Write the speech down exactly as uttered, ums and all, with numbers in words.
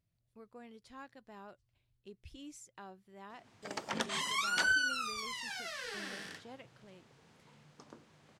we're going to talk about a piece of that that is about healing relationships energetically.